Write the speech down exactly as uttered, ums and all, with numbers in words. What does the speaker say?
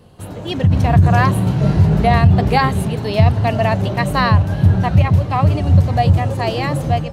Jadi berbicara keras dan tegas gitu ya, bukan berarti kasar. Tapi aku tahu ini untuk kebaikan saya sebagai